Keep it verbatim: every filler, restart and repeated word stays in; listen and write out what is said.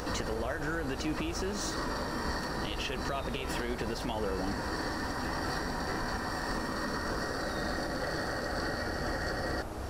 to the larger of the two pieces, and it should propagate through to the smaller one.